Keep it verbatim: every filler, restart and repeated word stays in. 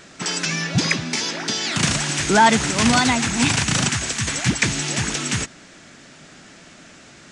悪く思わないでね。